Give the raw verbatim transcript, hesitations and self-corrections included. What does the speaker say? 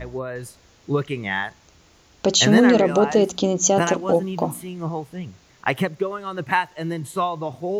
Почему не работает кинотеатр Окко?